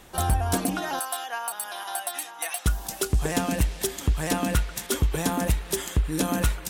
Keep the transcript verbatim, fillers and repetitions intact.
Oya, oya, oya, oya, oya, oya,